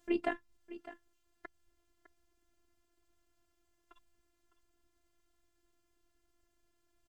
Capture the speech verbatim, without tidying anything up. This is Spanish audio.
ahorita, ahorita.